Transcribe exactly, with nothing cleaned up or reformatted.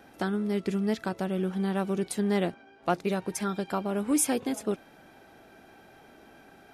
տանում ներդրումներ կատարելու հնարավորությունները։ Պատվիրակության ղեկավարը հույս հայտնեց, որ